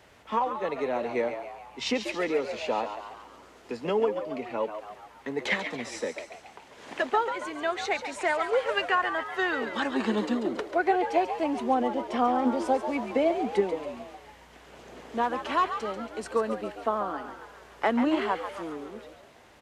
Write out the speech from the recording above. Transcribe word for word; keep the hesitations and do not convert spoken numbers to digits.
How are we gonna get out of here? The ship's radios are shot. There's no way we can get help, and the captain is sick. The boat is in no shape to sail, and we haven't got enough food. What are we gonna do? We're gonna take things one at a time, just like we've been doing. Now, the captain is going to be fine, and we have food.